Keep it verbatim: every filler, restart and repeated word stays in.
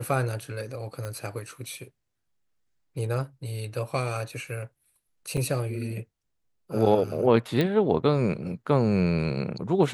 饭呐之类的，我可能才会出去。你呢？你的话就是倾向于，我呃，我其实我更更，如果是